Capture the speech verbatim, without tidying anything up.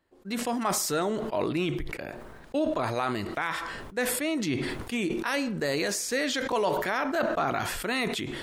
de formação olímpica. O parlamentar defende que a ideia seja colocada para a frente